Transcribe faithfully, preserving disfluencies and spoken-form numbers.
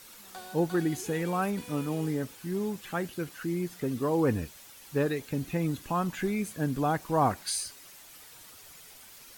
Overly saline, and only a few types of trees can grow in it. That it contains palm trees and black rocks.